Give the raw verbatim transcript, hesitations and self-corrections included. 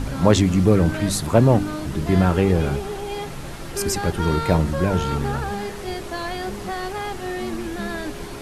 Moi j'ai eu du bol en plus, vraiment, de démarrer, euh, parce que c'est pas toujours le cas en doublage. Et, euh,